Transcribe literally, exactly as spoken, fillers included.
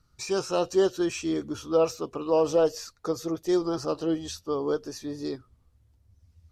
все соответствующие государства продолжать конструктивное сотрудничество в этой связи.